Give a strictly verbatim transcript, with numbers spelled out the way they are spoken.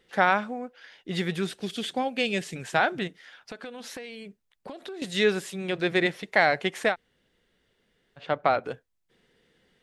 carro e dividir os custos com alguém, assim, sabe? Só que eu não sei quantos dias, assim, eu deveria ficar. O que que você acha, Chapada?